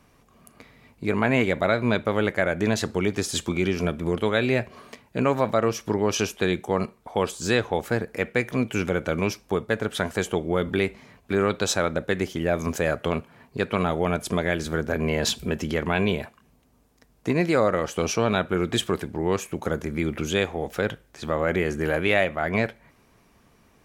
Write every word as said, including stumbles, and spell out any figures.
Η Γερμανία, για παράδειγμα, επέβαλε καραντίνα σε πολίτες της που γυρίζουν από την Πορτογαλία, ενώ ο Βαβαρός Υπουργός Εσωτερικών Horst Seehofer επέκρινε τους Βρετανούς που επέτρεψαν χθες στο Wembley πληρότητα σαράντα πέντε χιλιάδων θεατών για τον αγώνα της Μεγάλης Βρετανίας με τη Γερμανία. Την ίδια ώρα, ωστόσο, ο αναπληρωτής πρωθυπουργός του κρατηδίου του Seehofer, της Βαβαρίας δηλαδή, Aiwanger,